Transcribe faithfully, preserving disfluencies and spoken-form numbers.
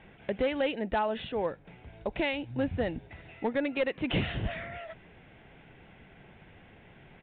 A day late and a dollar short. Okay? Listen, we're going to get it together.